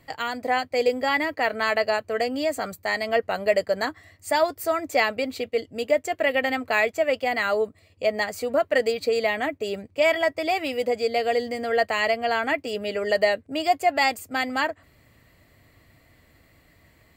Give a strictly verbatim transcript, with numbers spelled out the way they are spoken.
ആന്ധ്ര, തെലങ്കാന, കർണാടക തുടങ്ങിയ സംസ്ഥാനങ്ങൾ പങ്കെടുക്കുന്ന സൗത്ത് സോൺ ചാമ്പ്യൻഷിപ്പിൽ മികച്ച പ്രകടനം കാഴ്ചവെക്കാനാവും എന്ന ശുഭപ്രതീക്ഷയിലാണ് ടീം. കേരളത്തിലെ വിവിധ ജില്ലകളിൽ നിന്നുള്ള താരങ്ങളാണ് ടീമിലുള്ളത്. മികച്ച ബാറ്റ്സ്മാൻമാർ